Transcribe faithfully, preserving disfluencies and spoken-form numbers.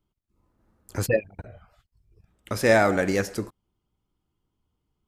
O sea, o sea, hablarías tú.